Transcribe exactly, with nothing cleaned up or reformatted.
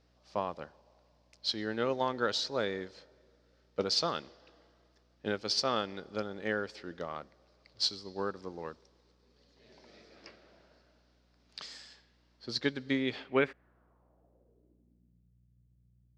Father. So you're no longer a slave, but a son. And if a son, then an heir through God. This is the word of the Lord. So it's good to be with